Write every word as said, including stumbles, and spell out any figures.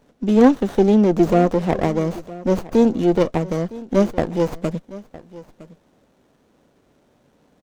Beyond fulfilling the desire to help others, there's still yielded other, less obvious benefits.